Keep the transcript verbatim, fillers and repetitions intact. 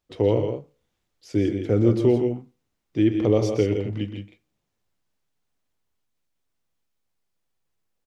Tor, C. Fernsehturm, D. Palast der Republik.